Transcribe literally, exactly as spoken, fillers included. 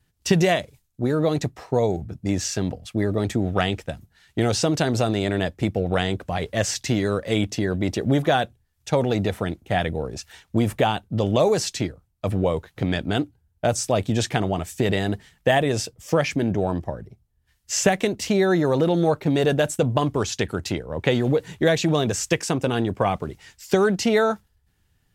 Today, we are going to probe these symbols. We are going to rank them. You know, sometimes on the internet, people rank by S tier, A tier, B tier. We've got totally different categories. We've got the lowest tier of woke commitment. That's like you just kind of want to fit in. That is freshman dorm party. Second tier, you're a little more committed. That's the bumper sticker tier, okay? You're, you're actually willing to stick something on your property. Third tier,